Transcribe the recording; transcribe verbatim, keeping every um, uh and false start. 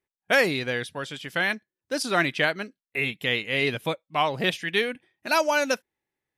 Hey there, Sports History fan. This is Arnie Chapman, a k a the Football History Dude, and I wanted to